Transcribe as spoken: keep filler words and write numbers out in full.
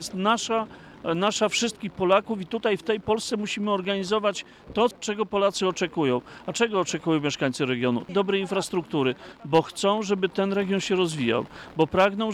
jest nasza, nasza wszystkich Polaków i tutaj w tej Polsce musimy organizować to, czego Polacy oczekują. A czego oczekują mieszkańcy regionu? Dobrej infrastruktury, bo chcą, żeby ten region się rozwijał, bo pragną,